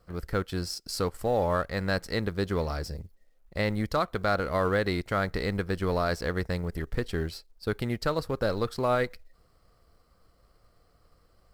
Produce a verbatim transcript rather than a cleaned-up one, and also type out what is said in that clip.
with coaches so far, and that's individualizing. And you talked about it already, trying to individualize everything with your pitchers. So can you tell us what that looks like?